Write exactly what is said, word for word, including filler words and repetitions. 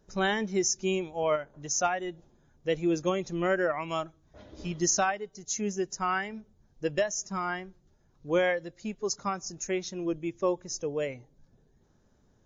planned his scheme or decided that he was going to murder Umar, he decided to choose the time, the best time, where the people's concentration would be focused away.